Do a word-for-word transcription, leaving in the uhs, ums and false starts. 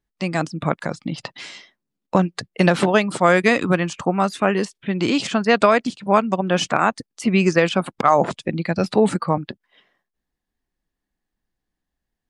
den ganzen Podcast nicht. Und in der vorigen Folge über den Stromausfall ist, finde ich, schon sehr deutlich geworden, warum der Staat Zivilgesellschaft braucht, wenn die Katastrophe kommt.